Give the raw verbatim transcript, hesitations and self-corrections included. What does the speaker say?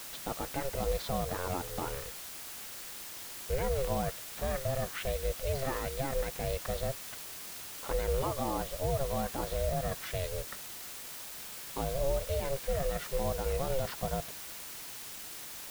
a templomi szolgálatban. Nem volt földörökségük Izrael gyermekei között, hanem maga az Úr volt az ő örökségük. Az Úr ilyen különös módon gondoskodott